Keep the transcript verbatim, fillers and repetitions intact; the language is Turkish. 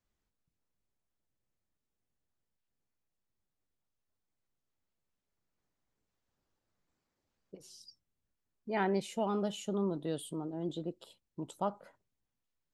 Yani şu anda şunu mu diyorsun bana? Öncelik mutfak.